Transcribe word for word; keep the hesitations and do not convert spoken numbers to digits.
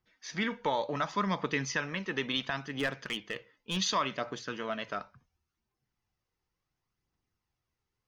Sviluppò una forma potenzialmente debilitante di artrite, insolita a questa giovane età.